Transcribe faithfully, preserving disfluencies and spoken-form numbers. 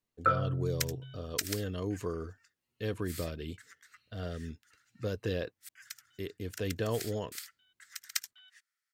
God will uh, win over everybody, um, but that if they don't want